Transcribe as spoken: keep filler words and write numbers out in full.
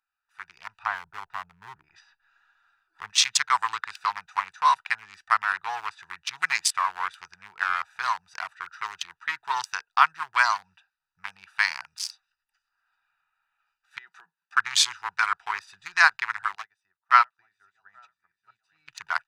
for the empire built on the movies. When she took over Lucasfilm in twenty twelve, Kennedy's primary goal was to rejuvenate Star Wars with a new era of films after a trilogy of prequels that underwhelmed many fans. Few pr- producers were better poised to do that, given her legacy of crowd pleasers ranging from E T to Back